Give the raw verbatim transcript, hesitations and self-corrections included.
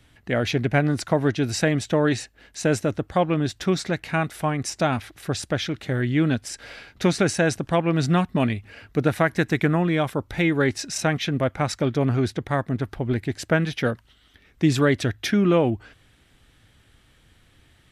The Irish Independent's coverage of the same story says that the problem is TUSLA can't find staff for special care units. TUSLA says the problem is not money, but the fact that they can only offer pay rates sanctioned by Paschal Donoghue's Department of Public Expenditure. These rates are too low